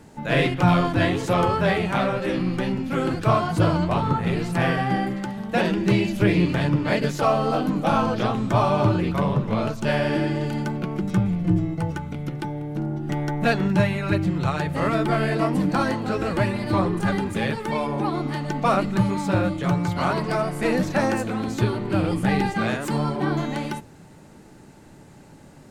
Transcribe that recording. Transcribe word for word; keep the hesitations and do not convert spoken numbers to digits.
They ploughed, they sowed, they harrowed him in, threw clods upon his head. Then these three men made a solemn vow, John Barleycorn was dead. Then they let him lie for a very long time, till the rain from heaven did fall. But little Sir John sprang up his head and soon amazed them all.